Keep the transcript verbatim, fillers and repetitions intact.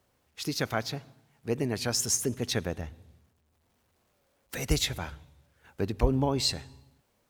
Știi ce face? Vede în această stâncă ce vede? Vede ceva. Vede pe un Moise